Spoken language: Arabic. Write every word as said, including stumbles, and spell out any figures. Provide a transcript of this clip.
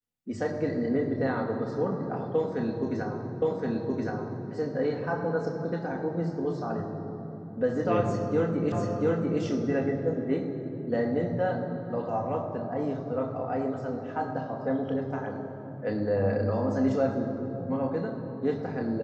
يسجل الايميل بتاعك والباسورد، احطهم في الكوكيز عنده احطهم في الكوكيز عنده بحيث انت ايه حتى انت نفسك ممكن تفتح الكوكيز تبص عليها. بس دي طبعا فاهم. سكيورتي سكيورتي ايشو كبيره جدا. ليه؟ لان انت لو تعرضت لاي اختراق او اي مثلا حد حرفيا ممكن يفتح ال- ال- اللي هو مثلا ليه شويه في البرمجه وكده، يفتح